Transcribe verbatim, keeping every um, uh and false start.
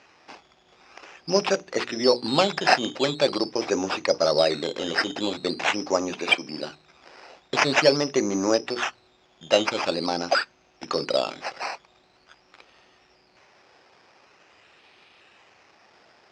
Mozart escribió más de cincuenta grupos de música para baile en los últimos veinticinco años de su vida, esencialmente minuetos, danzas alemanas y contradanzas.